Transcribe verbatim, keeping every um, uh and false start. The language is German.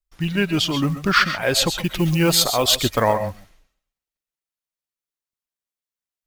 Spiele des Olympischen Eishockeyturniers ausgetragen.